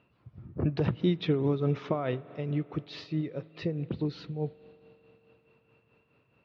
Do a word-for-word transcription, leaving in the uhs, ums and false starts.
The heater was on fire, and you could see a thin blue smoke.